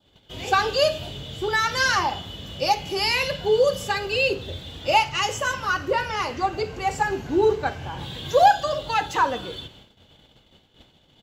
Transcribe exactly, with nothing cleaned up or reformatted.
संगीत सुनाना है, एक खेल कूद संगीत एक ऐसा माध्यम है जो डिप्रेशन दूर करता है, जो तुमको अच्छा लगे।